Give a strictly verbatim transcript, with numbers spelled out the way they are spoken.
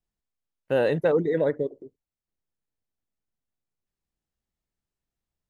فانت قول لي ايه الايكون.